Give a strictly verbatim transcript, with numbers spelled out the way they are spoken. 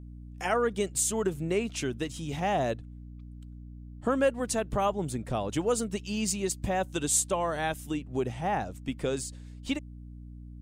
arrogant sort of nature that he had, Herm Edwards had problems in college. It wasn't the easiest path that a star athlete would have because he didn't